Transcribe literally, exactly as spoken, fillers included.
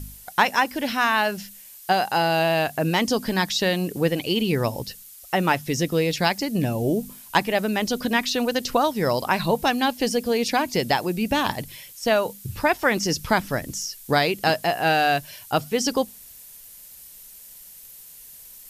I, I could have a, a, a mental connection with an eighty-year-old. Am I physically attracted? No. I could have a mental connection with a twelve-year-old. I hope I'm not physically attracted. That would be bad. So preference is preference, right? A, a, a physical